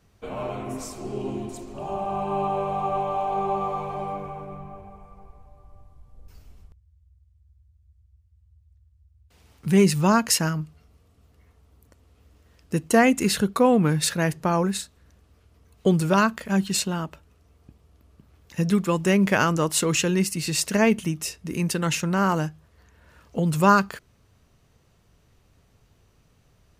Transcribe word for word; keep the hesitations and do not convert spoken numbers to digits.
Angst und Paar. Wees waakzaam. De tijd is gekomen, schrijft Paulus. Ontwaak uit je slaap. Het doet wel denken aan dat socialistische strijdlied, de Internationale. Ontwaak.